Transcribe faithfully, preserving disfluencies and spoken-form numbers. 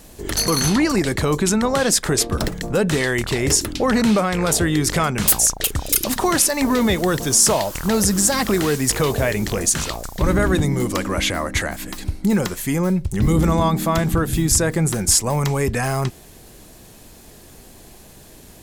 But really the Coke is in the lettuce crisper, the dairy case, or hidden behind lesser-used condiments. Of course, any roommate worth his salt knows exactly where these Coke hiding places are. What if everything moved like rush hour traffic? You know the feeling. You're moving along fine for a few seconds, then slowing way down.